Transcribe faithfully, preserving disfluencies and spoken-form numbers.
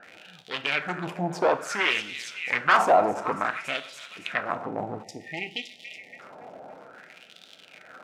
Und er hat wirklich viel zu erzählen. Und was er alles gemacht hat, ich verrate noch nicht zu viel.